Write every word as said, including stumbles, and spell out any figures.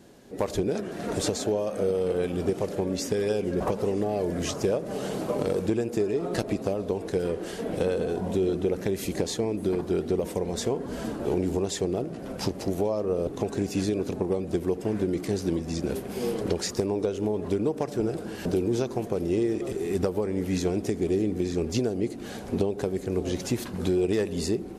Partenaires, que ce soit euh, les départements ministériels, le patronat ou le J T A, euh, de l'intérêt capital donc, euh, de, de la qualification de, de, de la formation au niveau national pour pouvoir euh, concrétiser notre programme de développement deux mille quinze deux mille dix-neuf. Donc c'est un engagement de nos partenaires de nous accompagner et d'avoir une vision intégrée, une vision dynamique, donc avec un objectif de réaliser